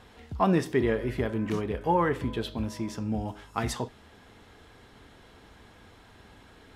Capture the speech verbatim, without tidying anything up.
on this video if you have enjoyed it, or if you just want to see some more ice hockey